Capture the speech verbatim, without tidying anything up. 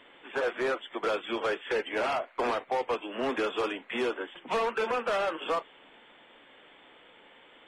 Os eventos que o Brasil vai sediar, como a Copa do Mundo e as Olimpíadas, vão demandar.